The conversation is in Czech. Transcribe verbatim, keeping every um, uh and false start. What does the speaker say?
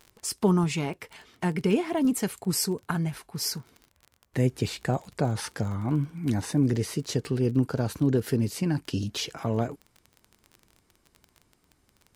z ponožek. Kde je hranice vkusu a nevkusu? To je těžká otázka. Já jsem kdysi četl jednu krásnou definici na kýč, ale